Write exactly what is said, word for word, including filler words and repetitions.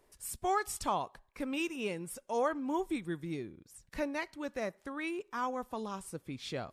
sports talk, comedians, or movie reviews. Connect with that three-hour philosophy show.